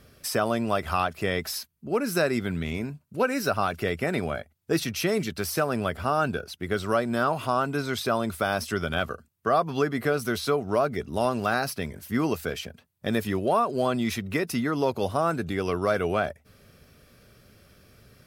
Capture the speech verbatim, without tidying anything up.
Selling like hotcakes. What does that even mean? What is a hotcake anyway? They should change it to selling like Hondas, because right now Hondas are selling faster than ever. Probably because they're so rugged, long-lasting, and fuel-efficient. And if you want one, you should get to your local Honda dealer right away.